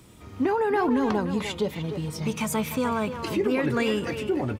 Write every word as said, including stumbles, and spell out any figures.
No, no, no, no, no. You should definitely be his name. Because I feel like weirdly,